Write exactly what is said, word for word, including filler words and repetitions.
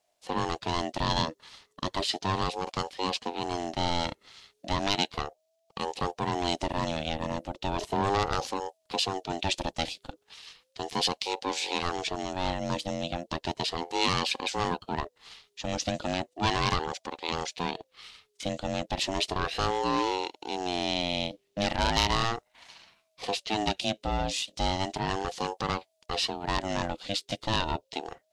solamente la entrada a casi todas las mercancías que vienen de, de América, entran por el Mediterráneo y llegan al puerto de Barcelona, hacen que sea un punto estratégico. Entonces aquí pues llegamos a mover más de un millón de paquetes al día, es, es una locura. Somos cinco mil, bueno, éramos porque ya no estoy, cinco mil personas trabajando y, y mi, mi rol era gestión de equipos de dentro del almacén para asegurar una logística óptima.